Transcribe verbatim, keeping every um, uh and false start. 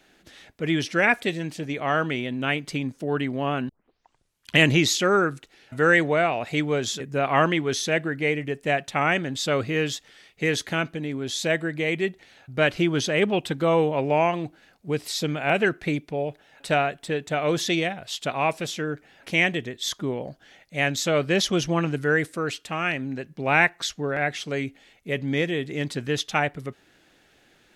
But he was drafted into the Army in nineteen forty-one, and he served very well. He was the Army was segregated at that time, and so his his company was segregated, but he was able to go along with some other people to, to, to O C S, to Officer Candidate School. And so this was one of the very first time that blacks were actually admitted into this type of a